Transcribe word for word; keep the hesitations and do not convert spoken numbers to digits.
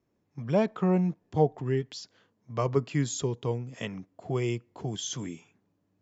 Blackcurrant Pork Ribs Barbecue Sotong and kueh kosui